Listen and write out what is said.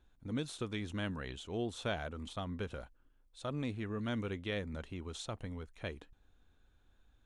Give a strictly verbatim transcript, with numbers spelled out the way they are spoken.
In the midst of these memories, all sad and some bitter, suddenly he remembered again that he was supping with Kate.